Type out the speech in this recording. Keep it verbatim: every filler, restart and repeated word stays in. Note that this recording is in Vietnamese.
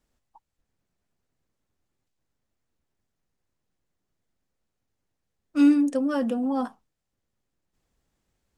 Ừ, đúng rồi, đúng rồi.